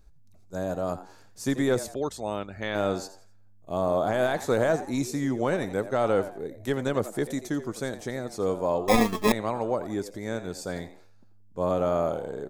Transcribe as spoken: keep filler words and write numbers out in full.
that uh, C B S Sportsline has uh, actually has E C U winning. They've got a giving them a fifty-two percent chance of uh, winning the game. I don't know what E S P N is saying, but uh,